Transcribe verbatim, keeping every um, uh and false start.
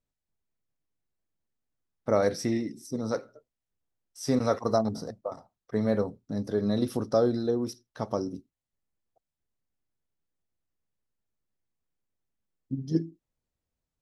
Para ver si, si nos, ac- si nos acordamos. Epa, primero, entre Nelly Furtado y Lewis Capaldi. Ye-